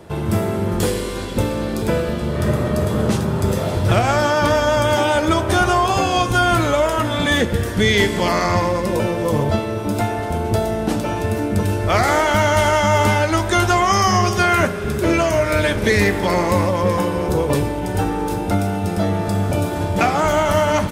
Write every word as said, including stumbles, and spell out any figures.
I look at all the lonely people. I look at all the lonely people.